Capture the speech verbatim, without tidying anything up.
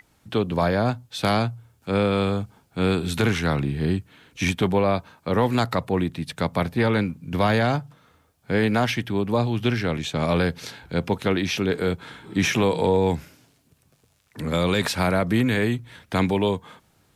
to dvaja sa e, e, zdržali. Hej. Čiže to bola rovnaká politická partia, len dvaja hej, naši tú odvahu, zdržali sa. Ale e, pokiaľ išle, e, išlo o e, Lex Harabin, hej, tam bolo